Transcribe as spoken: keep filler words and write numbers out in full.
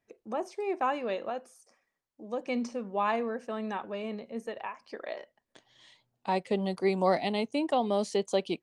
Let's reevaluate. Let's look into why we're feeling that way and is it accurate? I couldn't agree more, and I think almost it's like it